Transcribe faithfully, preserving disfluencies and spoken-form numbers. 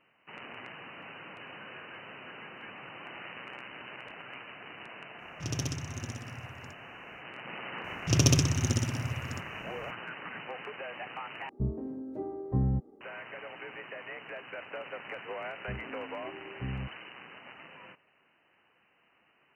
L'Alberta, Saskatchewan, Manitoba.